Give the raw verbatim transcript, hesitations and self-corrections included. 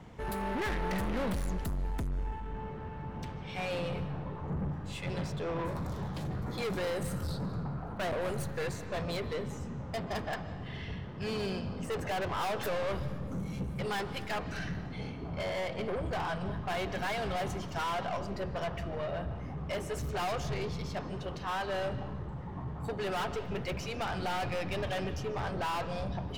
Na, dann los. Hey, schön, dass du hier bist, bei uns bist, bei mir bist. Ich sitze gerade im Auto, in meinem Pickup äh, in Ungarn bei dreiunddreißig Grad Außentemperatur. Es ist flauschig, ich habe eine totale Problematik mit der Klimaanlage, generell mit Klimaanlagen, habe mich